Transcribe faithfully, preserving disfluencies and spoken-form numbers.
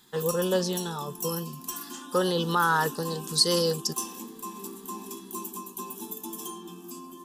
algo relacionado con, con el mar, con el buceo. Entonces,